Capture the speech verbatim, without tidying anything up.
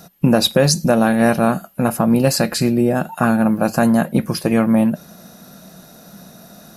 Després de la guerra la família s'exilia a Gran Bretanya i posteriorment a França.